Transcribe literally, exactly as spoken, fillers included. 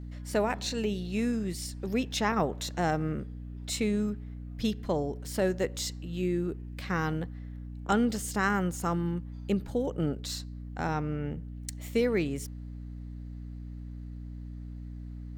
So actually use, reach out um, to people so that you can understand some important um, theories.